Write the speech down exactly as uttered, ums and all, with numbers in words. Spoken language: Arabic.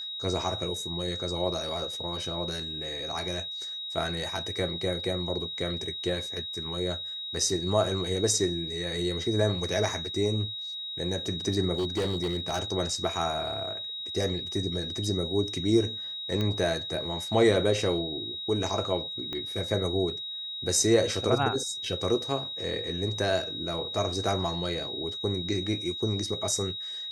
كذا حركه لو في الميه، كذا وضع، وضع الفراشه، وضع ال- العجله. فيعني حتى كام كام كام برضو كام تريكاه في حته الميه. بس الماء الم- هي بس ال- هي هي مشكلتها إنها متعبه حبتين، لانها بت- بتبذل مجهود جامد جامد. انت عارف طبعا السباحه بتعمل بتبذل بتبذل مجهود كبير، لان انت انت في ميه يا باشا، وكل حركه فيها فيها مجهود. بس هي طب شطارتها انا بس شطارتها آه، اللي انت لو تعرف ازاي تتعامل مع الميه، وتكون الج- ج- يكون جسمك اصلا